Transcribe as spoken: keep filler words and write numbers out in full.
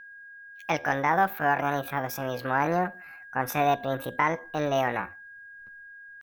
El condado fue organizado ese mismo año con sede principal en Leona.